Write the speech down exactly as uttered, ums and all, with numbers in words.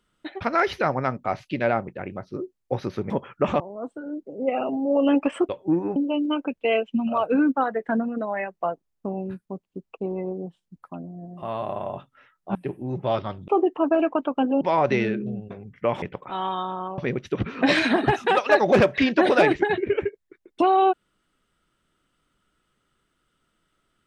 金足さんはなんか好きなラーメンってあります？おすすめのラーそうすいや、もうなんかそメン。う全然なくて、そのまあ、ウーバーで頼むのはやっぱ、豚骨系ですかね。あーあ、でもウーバーなんだ。外で食べることが全、バーで、ううん。ん、ラーメンとか。ああ、ラーメンをちょっと、あな、なんかこれピンとこないです。そう